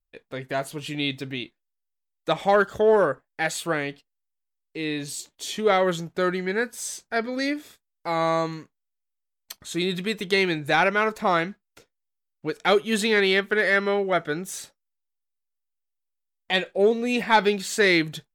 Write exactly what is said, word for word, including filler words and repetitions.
Like, that's what you need to beat. The hardcore S rank is two hours and thirty minutes, I believe. Um, so you need to beat the game in that amount of time without using any infinite ammo weapons and only having saved